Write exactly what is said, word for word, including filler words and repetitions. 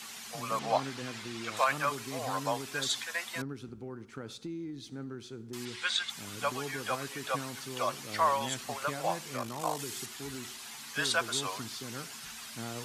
I'm honored to have the uh, Honorable Dean Harmon with us, members of the Board of Trustees, members of the uh, Global Advisory Council, uh, National Cabinet, and all other supporters here at the Wilson Center. Uh,